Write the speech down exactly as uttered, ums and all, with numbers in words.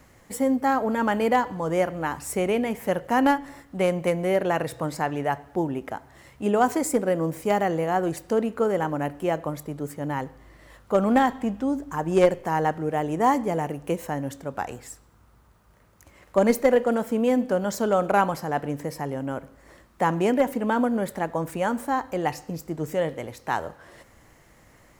Presenta una manera moderna, serena y cercana de entender la responsabilidad pública, y lo hace sin renunciar al legado histórico de la monarquía constitucional, con una actitud abierta a la pluralidad y a la riqueza de nuestro país. Con este reconocimiento no solo honramos a la princesa Leonor, también reafirmamos nuestra confianza en las instituciones del Estado.